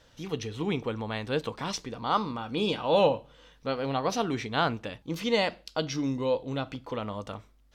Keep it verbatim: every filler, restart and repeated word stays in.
Gesù in quel momento, ho detto caspita, mamma mia, oh, è una cosa allucinante. Infine aggiungo una piccola nota.